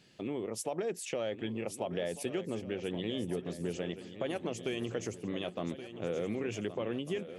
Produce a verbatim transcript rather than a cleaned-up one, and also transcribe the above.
Ну, расслабляется человек или не расслабляется, идет на сближение или не идет на сближение. Понятно, что я не хочу, чтобы меня там э, мурыжили пару недель,